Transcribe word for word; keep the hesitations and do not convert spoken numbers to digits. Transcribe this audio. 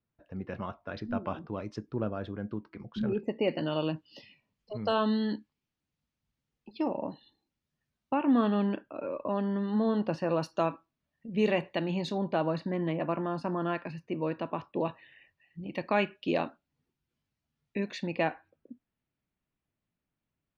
että mitä mahtaisi tapahtua itse tulevaisuuden tutkimukselle. Itse tieteenalalle. Tota, hmm. Joo. Varmaan on, on monta sellaista virettä, mihin suuntaan voisi mennä, ja varmaan samanaikaisesti voi tapahtua niitä kaikkia. Yksi, mikä